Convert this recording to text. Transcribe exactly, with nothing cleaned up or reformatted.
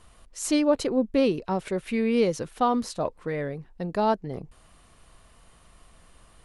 See what it will be after a few years of farm stock rearing and gardening.